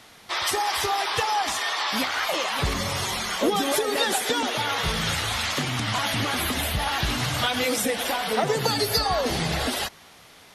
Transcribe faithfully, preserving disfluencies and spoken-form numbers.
Talks like this. Yeah. One, two, let's go. My music. Everybody go.